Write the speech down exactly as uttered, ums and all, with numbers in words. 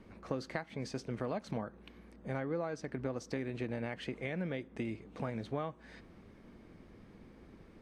closed captioning system for Lexmark, and I realized I could build a state engine and actually animate the plane as well.